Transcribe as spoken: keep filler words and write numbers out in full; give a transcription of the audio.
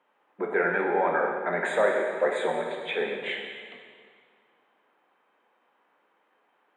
with their new owner and excited by so much change.